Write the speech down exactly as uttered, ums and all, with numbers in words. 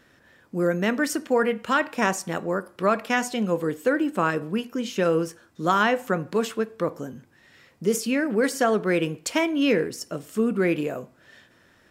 We're a member-supported podcast network broadcasting over thirty-five weekly shows live from Bushwick, Brooklyn. This year, we're celebrating ten years of food radio.